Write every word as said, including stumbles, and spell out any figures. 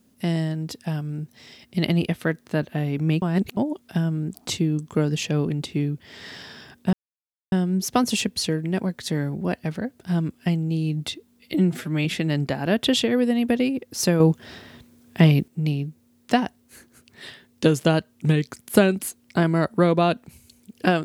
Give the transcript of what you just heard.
And um, in any effort that I make um, to grow the show into um, sponsorships or networks or whatever, um, I need information and data to share with anybody. So I need that. Does that make sense? I'm a robot. Um,